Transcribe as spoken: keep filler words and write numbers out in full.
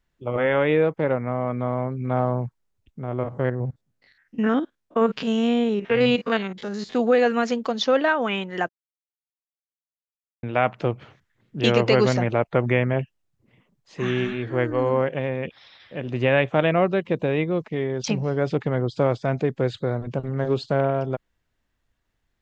Lo he oído, pero no, no, no, no lo juego. ¿No? Ok, pero No. y- bueno, entonces tú juegas más en consola o en la... En laptop. ¿Y qué Yo te juego en gusta? mi laptop gamer. Sí, Ah, juego eh, el de Jedi Fallen Order, que te digo que es un sí. juegazo que me gusta bastante y pues, pues a mí también me gusta